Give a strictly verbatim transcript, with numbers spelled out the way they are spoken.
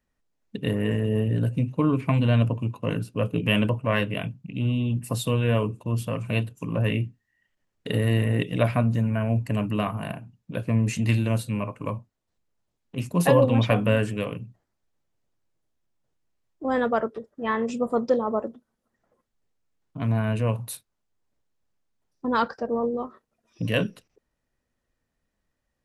آه، لكن كله الحمد لله أنا باكل كويس، باكل يعني باكله عادي يعني. الفاصوليا والكوسة والحاجات دي كلها إيه، آه، إلى حد ما ممكن أبلعها يعني، لكن مش دي اللي مثلا أروح لها. الكوسة حلو برضو ما ما شاء الله. بحبهاش جوي. وانا برضو يعني مش بفضلها برضو. أنا جوعت. انا اكتر والله. بجد.